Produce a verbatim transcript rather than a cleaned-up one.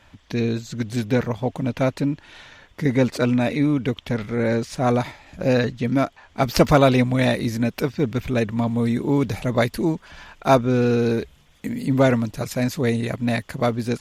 ዝዝደረኹ ኩነታትን ክገልጸልና እዩ ዶክተር ሳላሕ ጀማዕ ኣብ ዝተፈላለዩ ሞያ እዩ ዝነጥፍ ብፍላይ ድማ ሞይኡ ድሕረ ባይትኡ ኣብ ኢንቫይሮንመንታል ሳይንስ ወይ ኣብ ናይ ኣከባቢ